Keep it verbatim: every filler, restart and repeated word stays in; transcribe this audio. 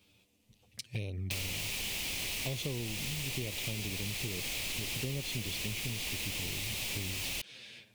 And uh, also, if you have time to get into it, bring up some distinctions for people, please.